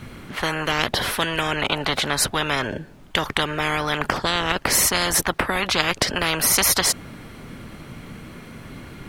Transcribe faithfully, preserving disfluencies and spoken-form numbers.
than that for non-Indigenous women. Doctor Marilyn Clark says the project, named Sister